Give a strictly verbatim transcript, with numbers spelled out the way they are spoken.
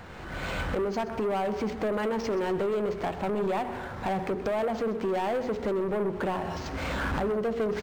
Hemos activado el Sistema Nacional de Bienestar Familiar para que todas las entidades estén involucradas. Hay un defensor